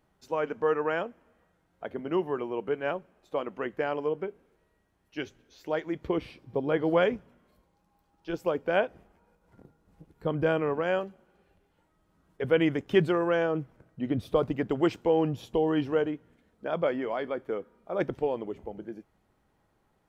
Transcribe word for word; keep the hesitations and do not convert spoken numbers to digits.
Slide the bird around. I can maneuver it a little bit now. It's starting to break down a little bit. Just slightly push the leg away, just like that. Come down and around. If any of the kids are around, you can start to get the wishbone stories ready. Now, how about you? I like to, I like to pull on the wishbone, but there's a